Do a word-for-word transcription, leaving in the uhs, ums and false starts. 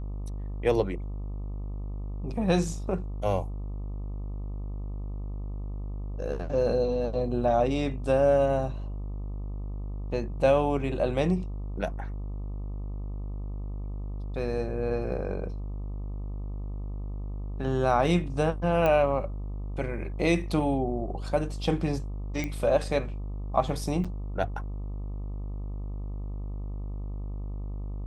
يلا بينا. جاهز. اه. آه، اللعيب ده في الدوري الألماني. لا. في اللعيب ده فرقته خدت الشامبيونز ليج في آخر عشر سنين. لا.